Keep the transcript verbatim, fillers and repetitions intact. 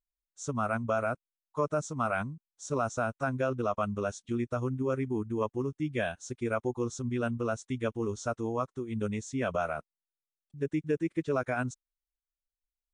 Semarang Barat, Kota Semarang, Selasa tanggal delapan belas Juli tahun dua ribu dua puluh tiga sekira pukul sembilan belas tiga puluh satu waktu Indonesia Barat. Detik-detik kecelakaan